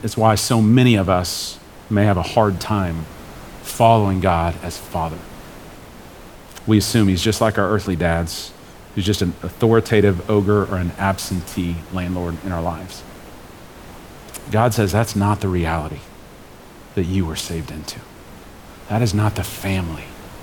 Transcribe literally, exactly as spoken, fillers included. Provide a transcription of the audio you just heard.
It's why so many of us may have a hard time following God as Father. We assume he's just like our earthly dads, who's just an authoritative ogre or an absentee landlord in our lives. God says that's not the reality that you were saved into. That is not the family